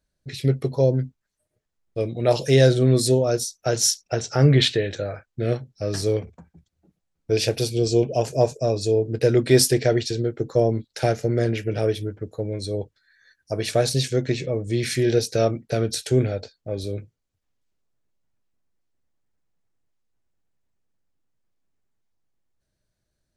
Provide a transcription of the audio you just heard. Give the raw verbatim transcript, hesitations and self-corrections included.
habe ich mitbekommen. Ähm, und auch eher so nur so als, als, als Angestellter, ne? Also, also ich habe das nur so auf, auf, also mit der Logistik habe ich das mitbekommen, Teil vom Management habe ich mitbekommen und so. Aber ich weiß nicht wirklich, ob- wie viel das da, damit zu tun hat. Also,